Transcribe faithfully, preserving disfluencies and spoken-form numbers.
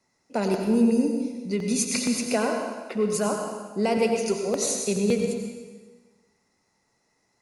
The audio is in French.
par les mnimi de Bystrica, Klocza, Ladek-Zdrój et Miedzi.